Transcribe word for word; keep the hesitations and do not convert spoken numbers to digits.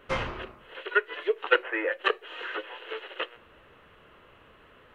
Let's see it.